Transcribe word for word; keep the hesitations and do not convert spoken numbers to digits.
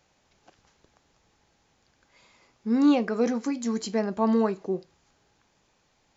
не говорю выйди у тебя на помойку